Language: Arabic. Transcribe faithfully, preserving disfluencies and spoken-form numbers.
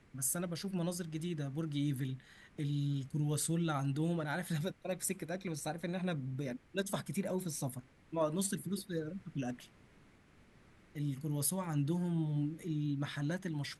بس انا بشوف مناظر جديده، برج ايفل، الكرواسون اللي عندهم. انا عارف ان انا بتفرج في سكه اكل، بس عارف ان احنا ب... يعني بندفع كتير قوي في السفر، نقعد نص الفلوس في في الاكل. الكرواسون عندهم، المحلات المشهوره